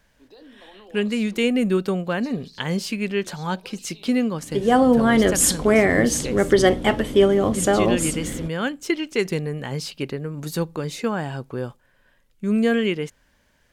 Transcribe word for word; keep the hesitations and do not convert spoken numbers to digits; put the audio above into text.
그런데 유대인의 노동과는 안식일을 정확히 지키는 것에서 The yellow line of squares represent epithelial cells. 일주일을 일했으면 칠 일째 되는 안식일에는 무조건 쉬어야 하고요. 육 년을 일했